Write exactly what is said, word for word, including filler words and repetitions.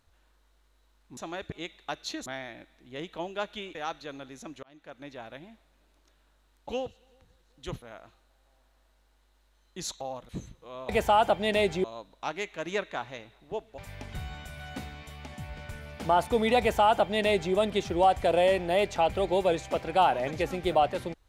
समय पे एक अच्छे, मैं यही कहूँगा कि आप जर्नलिज्म ज्वाइन करने जा रहे हैं को जो इस और के साथ अपने नए जीवन आगे करियर का है वो मास्को मीडिया के साथ अपने नए जीवन की शुरुआत कर रहे नए छात्रों को वरिष्ठ पत्रकार एन के सिंह की बातें सुन